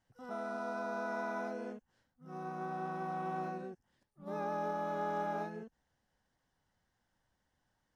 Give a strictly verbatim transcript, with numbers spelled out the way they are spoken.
al, al, al.